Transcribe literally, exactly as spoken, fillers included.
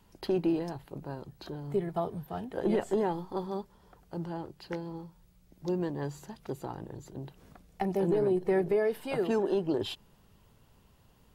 T D F, about uh, Theater Development Fund. Uh, yes. Yeah, yeah, uh-huh, about uh, women as set designers, and and they're and really there are very few. A few English.